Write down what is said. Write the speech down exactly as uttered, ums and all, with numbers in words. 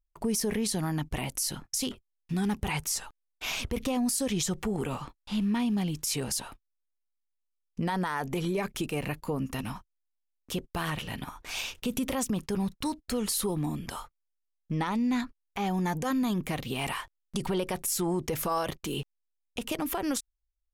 il cui sorriso non ha prezzo. Sì, non ha prezzo, perché è un sorriso puro e mai malizioso. Nana ha degli occhi che raccontano, che parlano, che ti trasmettono tutto il suo mondo. Nanna è una donna in carriera, di quelle cazzute, forti, e che non fanno